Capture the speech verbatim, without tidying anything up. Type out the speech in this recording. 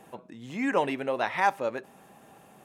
You don't even know the half of it.